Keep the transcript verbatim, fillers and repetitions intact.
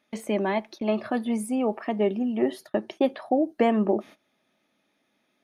de ses maîtres qui l'introduisit auprès de l'illustre Pietro Bembo.